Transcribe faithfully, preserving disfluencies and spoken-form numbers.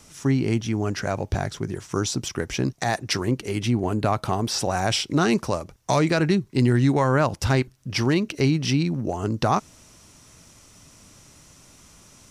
free A G one travel packs with your first subscription at drinkag1.com slash nine club. All you got to do in your U R L, type drinkag one dot com.